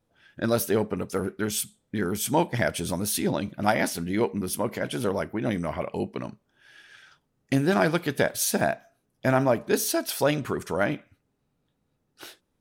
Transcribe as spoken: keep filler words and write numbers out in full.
unless they open up their, their, your smoke hatches on the ceiling. And I asked them, do you open the smoke hatches? They're like, we don't even know how to open them. And then I look at that set and I'm like, this set's flame proofed, right?